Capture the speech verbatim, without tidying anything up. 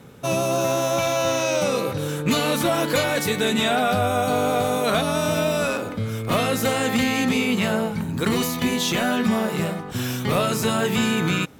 На закате дня позови меня, грусть, печаль моя, позови меня.